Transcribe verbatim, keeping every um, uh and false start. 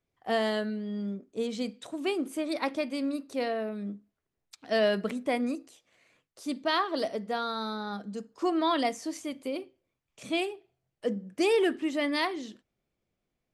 Hem et j'ai trouvé une série académique, hem, heu, britannique qui parle d'un de comment la société crée, dès le plus jeune âge